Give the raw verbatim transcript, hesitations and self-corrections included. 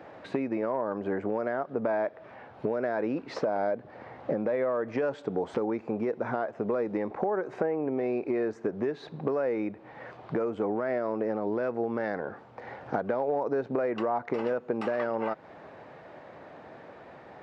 See the arms, there's one out the back, one out each side, and they are adjustable so we can get the height of the blade. The important thing to me is that this blade goes around in a level manner. I don't want this blade rocking up and down like